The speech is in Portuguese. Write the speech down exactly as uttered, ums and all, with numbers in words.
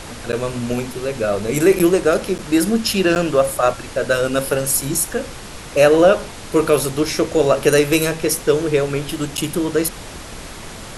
Caramba, muito legal, né? E, e o legal é que mesmo tirando a fábrica da Ana Francisca, ela, por causa do chocolate, que daí vem a questão realmente do título da história.